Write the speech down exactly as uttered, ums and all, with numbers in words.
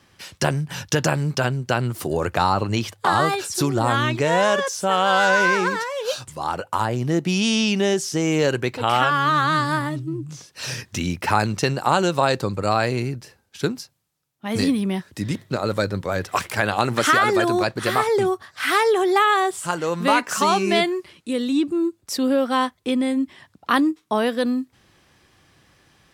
Dann, dann, dann, dann, vor gar nicht allzu langer Zeit war eine Biene sehr bekannt. bekannt. Die kannten alle weit und breit. Stimmt's? Weiß nee, ich nicht mehr. Die liebten alle weit und breit. Ach, keine Ahnung, was hallo, die alle weit und breit mit der machten. Hallo, hallo Lars. Hallo Maxi. Willkommen, ihr lieben ZuhörerInnen, an euren